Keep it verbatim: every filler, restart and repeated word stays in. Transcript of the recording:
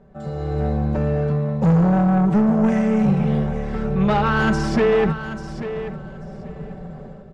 All the way, my Savior.